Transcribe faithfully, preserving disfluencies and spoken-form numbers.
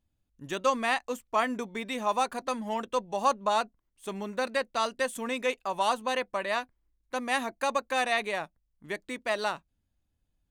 ਜਦੋਂ ਮੈਂ ਉਸ ਪਣਡੁੱਬੀ ਦੀ ਹਵਾ ਖ਼ਤਮ ਹੋਣ ਤੋਂ ਬਹੁਤ ਬਾਅਦ ਸਮੁੰਦਰ ਦੇ ਤਲ 'ਤੇ ਸੁਣੀ ਗਈ ਆਵਾਜ਼ ਬਾਰੇ ਪੜ੍ਹਿਆ ਤਾਂ ਮੈਂ ਹੱਕਾ ਬੱਕਾ ਰਹਿ ਗਿਆ ਵਿਅਕਤੀ ਪਹਿਲਾ